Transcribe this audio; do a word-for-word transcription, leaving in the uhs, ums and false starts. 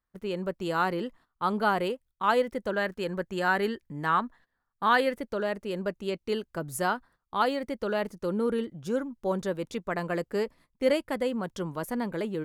ஆயிரத்தி எண்பத்தி ஆறில் அங்காரே, ஆயிரத்தி தொள்ளாயிரத்தி எண்பத்தி ஆறில் நாம், ஆயிரத்தி தொள்ளாயிரத்தி எண்பத்தி எட்டில் கப்ஸா, ஆயிரத்தி தொள்ளாயிரத்தி தொண்ணூறில் ஜுர்ம் போன்ற வெற்றிப் படங்களுக்கு திரைக்கதை மற்றும் வசனங்களை எழுதினார்.